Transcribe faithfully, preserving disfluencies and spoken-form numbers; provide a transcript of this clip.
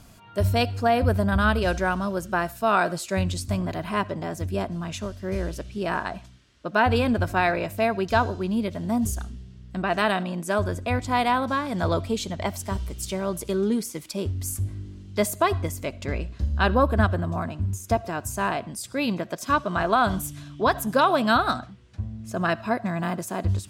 The fake play within an audio drama was by far the strangest thing that had happened as of yet in my short career as a P I. But by the end of the fiery affair, we got what we needed and then some. And by that I mean Zelda's airtight alibi and the location of F. Scott Fitzgerald's elusive tapes. Despite this victory, I'd woken up in the morning, stepped outside, and screamed at the top of my lungs, "What's going on?" So my partner and I decided to